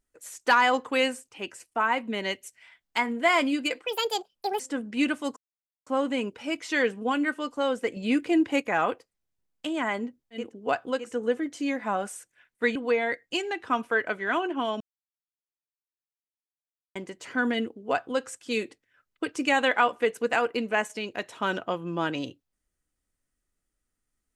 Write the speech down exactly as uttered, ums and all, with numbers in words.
style quiz, takes five minutes, and then you get presented a list of beautiful clothing, pictures, wonderful clothes that you can pick out, and what looks delivered to your house for you to wear in the comfort of your own home and determine what looks cute, put together outfits without investing a ton of money.